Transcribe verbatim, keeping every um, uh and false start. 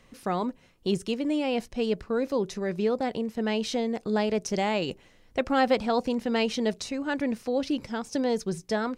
from. He's given the A F P approval to reveal that information later today. The private health information of two hundred forty customers was dumped